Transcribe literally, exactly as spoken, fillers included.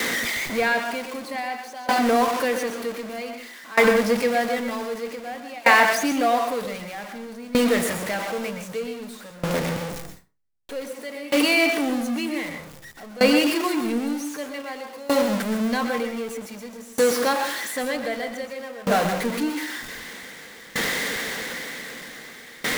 या आपके कुछ ऐप्स आप लॉक कर सकते हो कि भाई आठ बजे के बाद या नौ बजे के बाद ये ऐप्स ही लॉक हो जाएंगे, आप यूज़ ही नहीं कर सकते, आपको नेक्स्ट डे ही यूज़ करना पड़ेगा। तो इस तरह के टूल्स भी हैं। अब वही है कि वो यूज़ करने वाले को ढूंढना पड़ेंगी ऐसी चीज़ें जिससे उसका समय गलत जगह ना बर्बाद हो, क्योंकि